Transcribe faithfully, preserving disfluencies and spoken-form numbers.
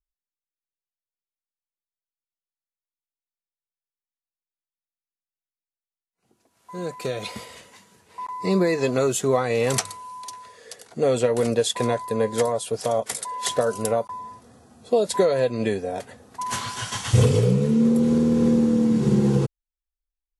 Okay, anybody that knows who I am knows I wouldn't disconnect an exhaust without starting it up. So let's go ahead and do that.